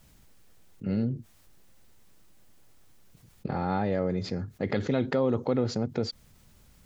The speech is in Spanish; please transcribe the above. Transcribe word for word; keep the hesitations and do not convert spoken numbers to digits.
Mm. Ah, ya, buenísimo. Es que al fin y al cabo los cuatro semestres